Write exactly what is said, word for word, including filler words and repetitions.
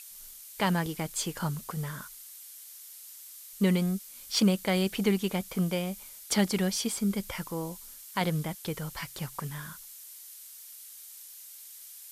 까마귀같이 검구나. 눈은 시냇가의 비둘기 같은데 젖으로 씻은 듯하고 아름답게도 바뀌었구나.